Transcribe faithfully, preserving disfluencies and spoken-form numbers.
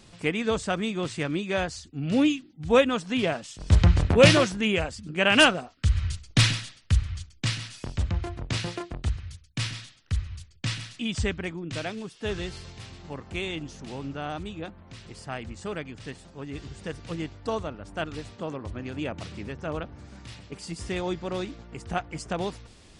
Queridos amigos y amigas, muy buenos días. Buenos días, Granada. Y se preguntarán ustedes por qué en su Onda Amiga, esa emisora que usted oye, usted oye todas las tardes, todos los mediodías a partir de esta hora, existe hoy por hoy esta, esta voz